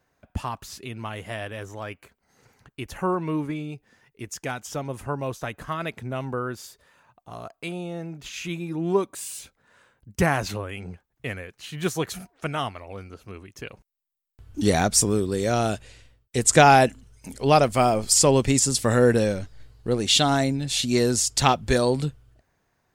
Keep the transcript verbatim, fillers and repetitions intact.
pops in my head as like, it's her movie. It's got some of her most iconic numbers, uh, and she looks dazzling in it. She just looks phenomenal in this movie too. Yeah, absolutely. Uh, it's got a lot of uh, solo pieces for her to really shine. She is top billed